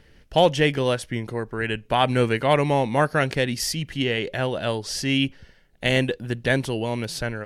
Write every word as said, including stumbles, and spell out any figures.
Paul J. Gillespie Incorporated, Bob Novick Auto Mall, Mark Ronchetti C P A L L C, and the Dental Wellness Center